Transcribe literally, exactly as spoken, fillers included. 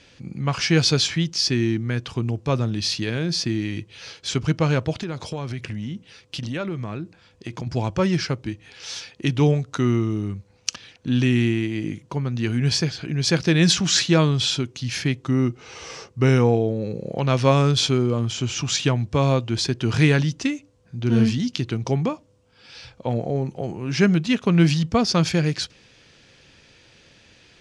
Marcher à sa suite, c'est mettre nos pas dans les siens, c'est se préparer à porter la croix avec lui, qu'il y a le mal et qu'on ne pourra pas y échapper. Et donc, euh, les, comment dire, une, une certaine insouciance qui fait que ben, on, on avance en ne se souciant pas de cette réalité de la mmh. vie qui est un combat. On, on, on, j'aime dire qu'on ne vit pas sans faire exprès.